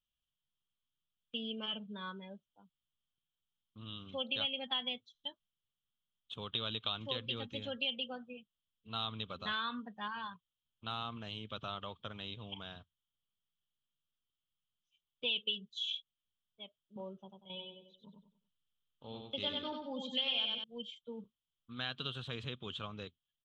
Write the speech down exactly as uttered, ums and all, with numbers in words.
Teamer नाम है उसका। हम्म छोटी क्या? वाली बता दे अच्छा। छोटी वाली कान की हड्डी छोटी होती सबसे है। छोटी हड्डी कौन सी है? नाम नहीं पता। नाम बता। नाम नहीं पता, डॉक्टर नहीं हूं मैं। सेपिज। सेप बोल सकते हैं। तो ओके। चल तू पूछ ले, अब पूछ तू। मैं तो तुझसे सही सही पूछ रहा हूँ, देख।